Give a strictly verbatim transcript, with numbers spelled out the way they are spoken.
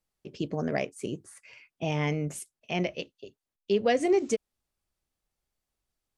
people in the right seats. And, and it, it wasn't a